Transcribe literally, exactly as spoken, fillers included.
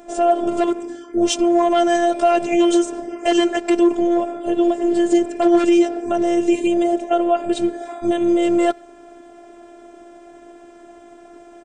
صار بالضبط وشنو معنى قاعد ينجز إلا نأكد الركوع هذوما إنجازات أولية على هذه الكلمات الأرواح باش نمي